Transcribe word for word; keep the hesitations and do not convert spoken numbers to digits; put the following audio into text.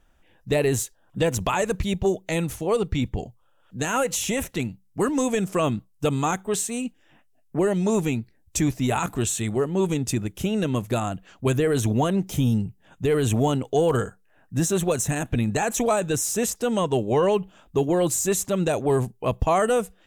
that is that's by the people and for the people. Now it's shifting. We're moving from democracy. We're moving to theocracy. We're moving to the kingdom of God, where there is one king. There is one order. This is what's happening. That's why the system of the world, the world system that we're a part of,